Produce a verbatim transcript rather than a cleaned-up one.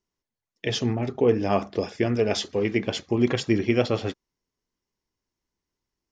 Es un marco en la actuación de las políticas públicas dirigidas a las